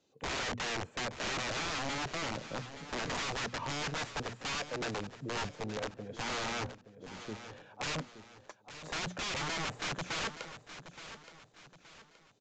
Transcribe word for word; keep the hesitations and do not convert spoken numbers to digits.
or the fact that I don't know about the hardness for the fat and then the warmth and the openness. Um, so let's go and then the focus